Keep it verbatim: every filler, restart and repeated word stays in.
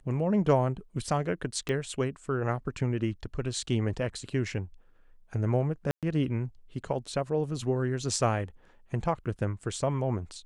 When morning dawned, Usanga could scarce wait for an opportunity to put his scheme into execution, and the moment that he had eaten, he called several of his warriors aside and talked with them for some moments.